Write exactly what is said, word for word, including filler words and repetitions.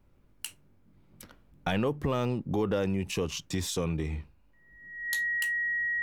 I no plan go dat new church dis Sunday.